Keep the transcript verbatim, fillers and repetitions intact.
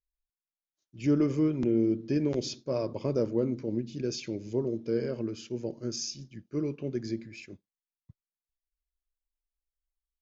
Dieuleveux ne dénonce pas Brindavoine pour mutilation volontaire, le sauvant ainsi du peloton d'exécution.